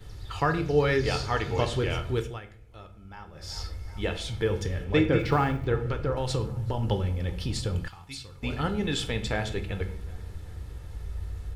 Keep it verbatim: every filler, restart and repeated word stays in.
Hardy Boys. Yeah, Hardy Boys. But with, yeah. with like uh, malice. Yes, built in. Like they, they're they, trying, they're but they're also bumbling in a Keystone Cops the, sort of way. The Onion is fantastic, and the